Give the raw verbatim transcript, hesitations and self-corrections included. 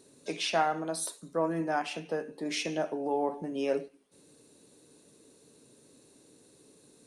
Ag searmanas bronnú náisiúnta dúiseanna ó Lór na Níl.